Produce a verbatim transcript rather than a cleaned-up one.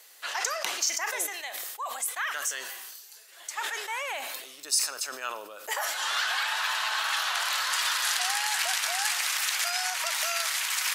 I don't think you should have this in there. What was that? Nothing. What happened there? You just kind of turned me on a little bit.